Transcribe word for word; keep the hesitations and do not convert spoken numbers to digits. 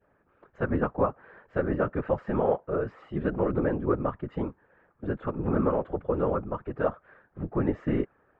Ça veut dire quoi? Ça veut dire que forcément, euh, si vous êtes dans le domaine du web marketing, vous êtes vous-même un entrepreneur, web marketeur, vous connaissez